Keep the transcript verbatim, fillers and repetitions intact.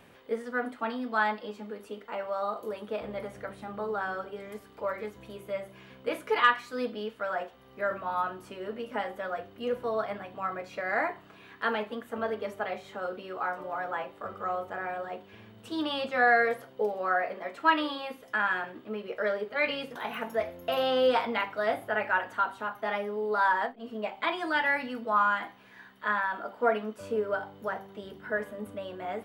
This is from twenty-one Asian Boutique. I will link it in the description below. These are just gorgeous pieces. This could actually be for like your mom too, because they're like beautiful and like more mature. Um, I think some of the gifts that I showed you are more like for girls that are like teenagers or in their twenties, um, and maybe early thirties. I have the A necklace that I got at Topshop that I love. You can get any letter you want um, according to what the person's name is.